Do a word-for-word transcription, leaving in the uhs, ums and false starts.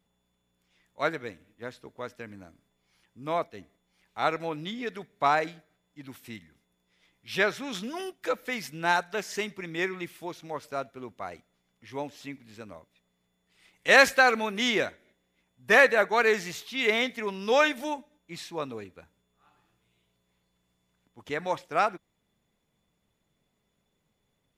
Olha bem, já estou quase terminando. Notem a harmonia do Pai e do Filho. Jesus nunca fez nada sem primeiro lhe fosse mostrado pelo Pai. João cinco, dezenove. Esta harmonia deve agora existir entre o noivo e sua noiva. Porque é mostrado